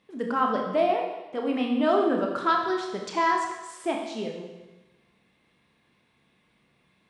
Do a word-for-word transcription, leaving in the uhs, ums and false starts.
The goblet there, that we may know you have accomplished the task set you.